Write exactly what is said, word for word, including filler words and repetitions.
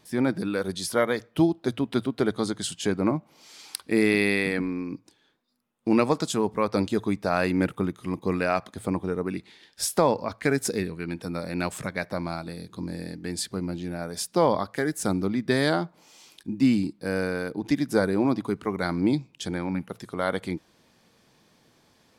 del registrare tutte, tutte, tutte le cose che succedono. E una volta ci avevo provato anch'io con i timer, con le, con le app che fanno quelle robe lì. Sto accarezzando, e ovviamente è naufragata male, come ben si può immaginare. Sto accarezzando l'idea di eh, utilizzare uno di quei programmi, ce n'è uno in particolare che